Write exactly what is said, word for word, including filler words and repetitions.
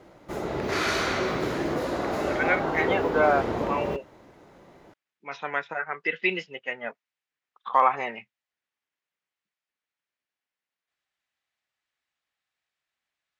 Karena kayaknya udah mau masa-masa hampir finish nih kayaknya sekolahnya nih.